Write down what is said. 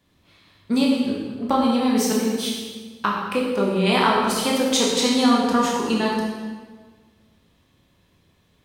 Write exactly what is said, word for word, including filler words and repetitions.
Nie, úplne neviem vysvetliť, aké to je, ale proste je to čepčenie len trošku inak.